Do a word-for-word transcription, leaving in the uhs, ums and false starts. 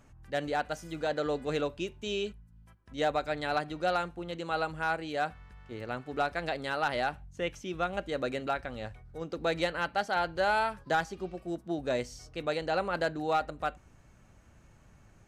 Dan di atasnya juga ada logo Hello Kitty. Dia bakal nyala juga lampunya di malam hari ya. Oke, lampu belakang nggak nyala ya. Seksi banget ya bagian belakang ya. Untuk bagian atas ada dasi kupu-kupu guys. Oke, bagian dalam ada dua tempat